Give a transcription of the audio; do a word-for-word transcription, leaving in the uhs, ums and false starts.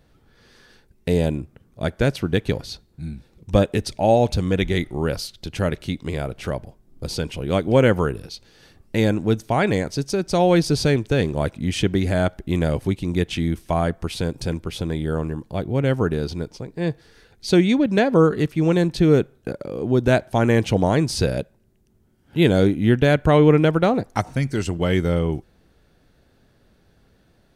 And like, that's ridiculous. Mm. But it's all to mitigate risk, to try to keep me out of trouble, essentially, like whatever it is. And with finance, it's it's always the same thing. Like, you should be happy, you know, if we can get you five percent, ten percent a year on your, like whatever it is. And it's like, eh. So you would never, if you went into it uh, with that financial mindset, you know, your dad probably would have never done it. I think there's a way, though.